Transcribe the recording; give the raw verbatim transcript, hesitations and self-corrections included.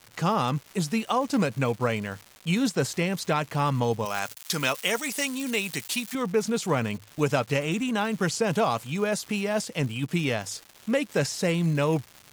Com is the ultimate no-brainer. Use the Stamps dot com mobile app to mail everything you need to keep your business running with up to eighty-nine percent off U S P S and U P S. Make the same no